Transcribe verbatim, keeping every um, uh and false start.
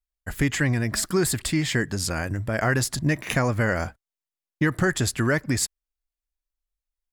featuring an exclusive t-shirt design by artist Nick Calavera. Your purchase directly